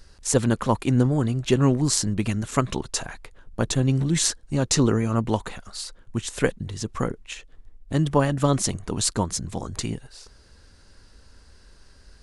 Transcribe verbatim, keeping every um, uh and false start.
Seven o'clock in the morning, General Wilson began the frontal attack by turning loose the artillery on a blockhouse, which threatened his approach, and by advancing the Wisconsin volunteers.